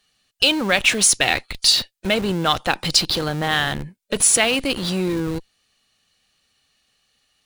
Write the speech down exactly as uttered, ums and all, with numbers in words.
in retrospect, maybe not that particular man, but say that you